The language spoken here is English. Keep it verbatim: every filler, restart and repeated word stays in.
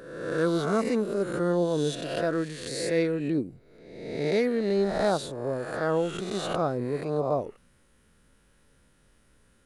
There was nothing for the Colonel or Mister Catteridge to say or do. They remained passive while Carol took his time looking about.